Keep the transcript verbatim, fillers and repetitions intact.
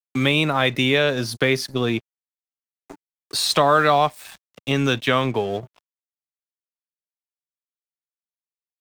main idea is basically start off in the jungle